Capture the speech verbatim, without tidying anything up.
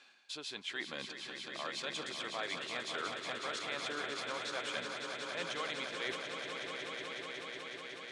And treatment are essential to surviving cancer, and breast cancer is no exception. And joining me today